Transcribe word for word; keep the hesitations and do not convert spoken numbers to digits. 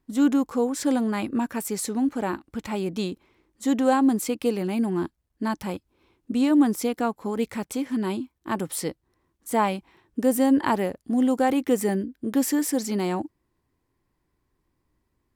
जुडुखौ सोलोंनाय माखासे सुबुंफोरा फोथायो दि जुडुआ मोनसे गेलेनाय नङा, नाथाय बेयो मोनसे गावखौ रैखाथि होनाय आदबसो, जाय गोजोन आरो मुलुगारि गोजोन गोसो सोरजिनायाव